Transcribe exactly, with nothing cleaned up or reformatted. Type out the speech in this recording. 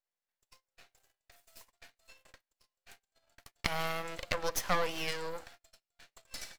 and it will tell you